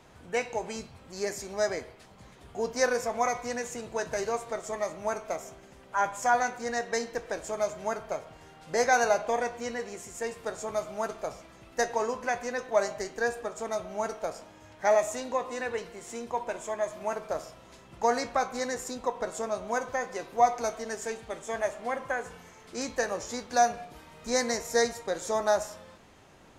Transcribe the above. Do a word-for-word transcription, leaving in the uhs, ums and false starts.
de COVID diecinueve. Gutiérrez Zamora tiene cincuenta y dos personas muertas. Atzalan tiene veinte personas muertas. Vega de la Torre tiene dieciséis personas muertas. Tecolutla tiene cuarenta y tres personas muertas. Jalacingo tiene veinticinco personas muertas. Colipa tiene cinco personas muertas. Yecuatla tiene seis personas muertas. Y Tenochtitlan tiene seis personas